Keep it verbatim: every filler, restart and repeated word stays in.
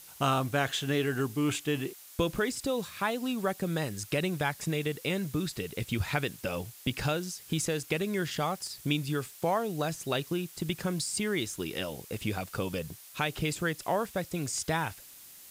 um, vaccinated or boosted. Beaupre still highly recommends getting vaccinated and boosted if you haven't, though, because he says getting your shots means you're far less likely to become seriously ill if you have COVID. High case rates are affecting staff